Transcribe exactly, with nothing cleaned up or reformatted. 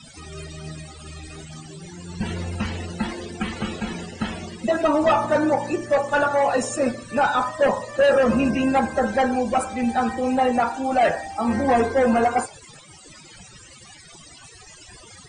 Nang mahawakan mo ito, kala ko ay safe na ako, pero hindi nagtagal mo bas din ang tunay na kulay. Ang buhay ko malakas.